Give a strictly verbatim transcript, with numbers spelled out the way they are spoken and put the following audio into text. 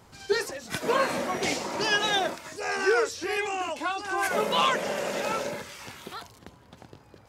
This is blasphemy! You shame the council of the Lord!